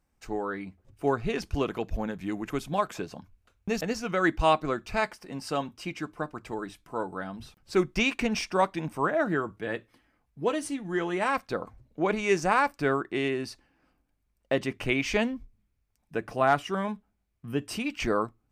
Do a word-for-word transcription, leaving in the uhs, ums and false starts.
Tory for his political point of view, which was Marxism. This, and this is a very popular text in some teacher preparatory programs. So deconstructing Freire here a bit, what is he really after? What he is after is education, the classroom, the teacher,